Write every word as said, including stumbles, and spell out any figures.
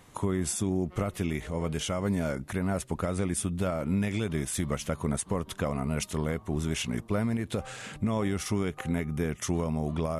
koji su pratili ova dešavanja kraj nas pokazali su da ne gledaju svi baš tako na sport kao na nešto lepo, uzvišeno i plemenito, no još uvek negde čuvamo u, gla,